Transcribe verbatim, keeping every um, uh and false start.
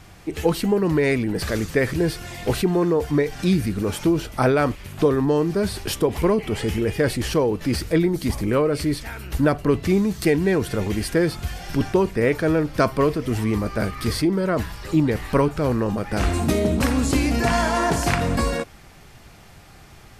όχι μόνο με Έλληνες καλλιτέχνες, όχι μόνο με ήδη γνωστούς, αλλά τολμώντας στο πρώτο σε τηλεθέαση σόου της ελληνικής τηλεόρασης να προτείνει και νέους τραγουδιστές που τότε έκαναν τα πρώτα τους βήματα και σήμερα είναι πρώτα ονόματα.